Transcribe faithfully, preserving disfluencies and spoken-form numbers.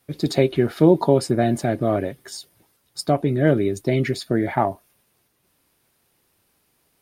You have to take your full course of antibiotics. Stopping early is dangerous for your health.